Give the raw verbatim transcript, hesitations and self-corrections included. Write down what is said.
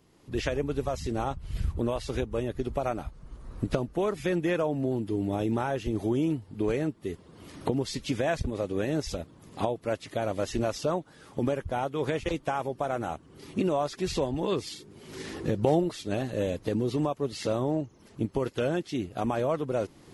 Deixaremos de vacinar o nosso rebanho aqui do Paraná. Então, por vender ao mundo uma imagem ruim, doente, como se tivéssemos a doença, ao praticar a vacinação, o mercado rejeitava o Paraná. E nós que somos é, bons, né? É, temos uma produção importante, a maior do Brasil.